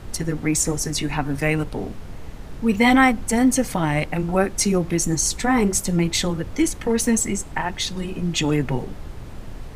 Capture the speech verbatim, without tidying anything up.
to the resources you have available. We then identify and work to your business strengths to make sure that this process is actually enjoyable.